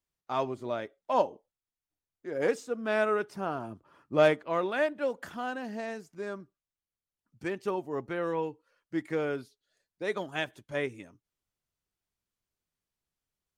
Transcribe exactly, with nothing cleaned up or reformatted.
I was like, oh, yeah, it's a matter of time. Like, Orlando kind of has them bent over a barrel because they're going to have to pay him.